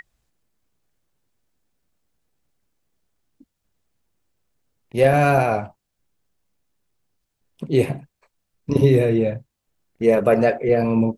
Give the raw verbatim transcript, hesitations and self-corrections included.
Ya, iya, iya, iya. Ya banyak yang